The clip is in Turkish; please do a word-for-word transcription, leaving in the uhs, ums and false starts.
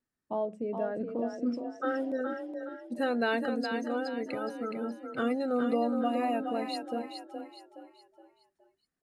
altı yedi aylık olsun. Aynen. Bir tane de arkadaşımız var ya Aslan. Aynen onun doğum bayağı yaklaştı.